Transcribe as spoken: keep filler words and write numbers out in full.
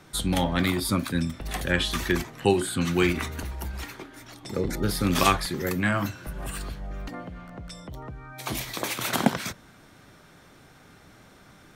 small. I needed something that actually could hold some weight. So let's unbox it right now.